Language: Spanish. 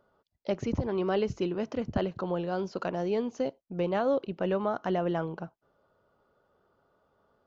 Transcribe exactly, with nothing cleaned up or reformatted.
Existen animales silvestres tales como el ganso canadiense, venado y paloma ala blanca.